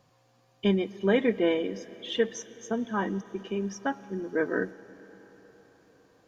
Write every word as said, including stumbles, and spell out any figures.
In its later days, ships sometimes became stuck in the river.